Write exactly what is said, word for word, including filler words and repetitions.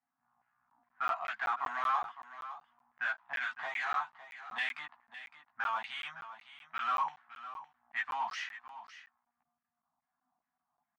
Adabara, the Eloteha, Neged, Malahim, Below, Evosh.